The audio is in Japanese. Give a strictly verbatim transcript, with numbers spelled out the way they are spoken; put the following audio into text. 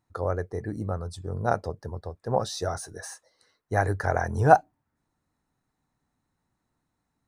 変われている今の自分がとってもとっても幸せです。やるからには